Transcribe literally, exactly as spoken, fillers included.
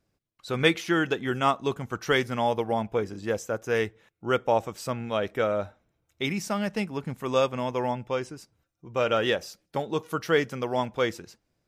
So make sure that you're not looking for trades in all the wrong places. Yes, that's a rip off of some like uh, eighties song, I think, Looking for Love in All the Wrong Places. But uh, yes, don't look for trades in the wrong places.